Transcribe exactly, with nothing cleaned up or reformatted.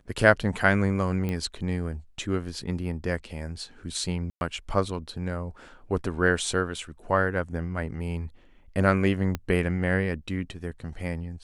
The captain kindly loaned me his canoe and two of his Indian deckhands, who seemed much puzzled to know what the rare service required of them might mean, and on leaving bade them merry adieu to their companions.